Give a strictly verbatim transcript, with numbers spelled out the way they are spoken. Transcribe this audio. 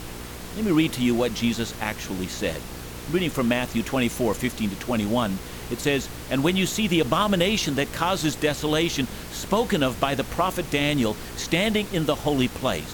Let me read to you what Jesus actually said. Reading from Matthew twenty-four, fifteen to twenty-one, it says, "And when you see the abomination that causes desolation, spoken of by the prophet Daniel, standing in the holy place,